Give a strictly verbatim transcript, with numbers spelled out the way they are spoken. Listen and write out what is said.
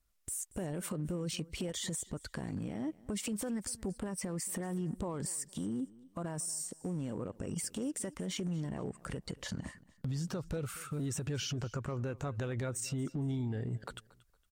Z P R F odbyło się pierwsze spotkanie poświęcone współpracy Australii, Polski oraz Unii Europejskiej w zakresie minerałów krytycznych. Wizyta w P R F jest pierwszym tak naprawdę etapem delegacji unijnej,